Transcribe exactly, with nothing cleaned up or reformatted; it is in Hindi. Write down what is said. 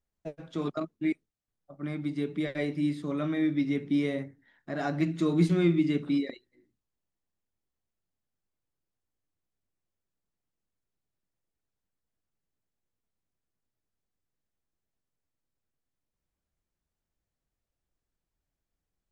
चौदह में भी अपने बीजेपी आई थी, सोलह में भी बीजेपी है, और आगे चौबीस में भी बीजेपी आई है।